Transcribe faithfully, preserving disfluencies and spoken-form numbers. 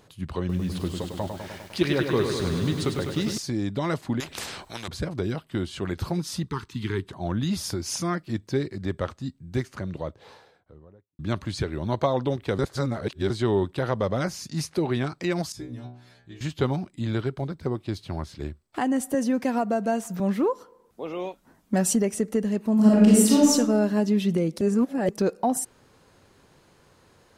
du Premier ministre sortant Kyriakos Mitsotakis. Et dans la foulée, on observe d'ailleurs que sur les trente-six partis grecs en lice, cinq étaient des partis d'extrême droite. Euh, voilà, bien plus sérieux. On en parle donc avec Yasio Karababas, historien et enseignant. Et justement, il répondait à vos questions, Asley. Anastasio Karababas, bonjour. Bonjour. Merci d'accepter de répondre à nos questions sur Radio Judaïque.